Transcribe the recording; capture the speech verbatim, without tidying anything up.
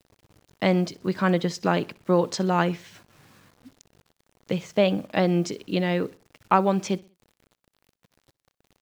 and we kind of just like brought to life this thing. And, you know, I wanted